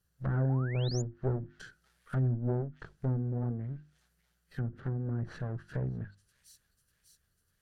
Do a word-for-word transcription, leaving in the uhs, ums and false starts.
Downloaded wrote, I woke one morning and found myself famous.